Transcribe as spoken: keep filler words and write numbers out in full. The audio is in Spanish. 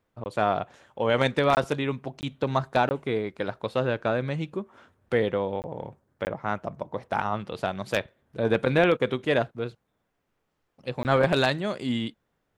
O sea, obviamente va a salir un poquito más caro que, que las cosas de acá de México, pero, pero ajá, tampoco es tanto, o sea, no sé. Eh, Depende de lo que tú quieras, pues. Es una vez al año y